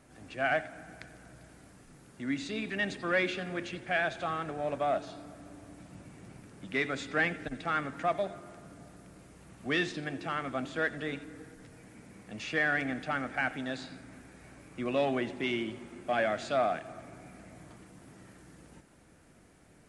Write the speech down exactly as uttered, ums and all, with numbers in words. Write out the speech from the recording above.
And Jack, he received an inspiration which he passed on to all of us. He gave us strength in time of trouble, wisdom in time of uncertainty, and sharing in time of happiness. He will always be by our side.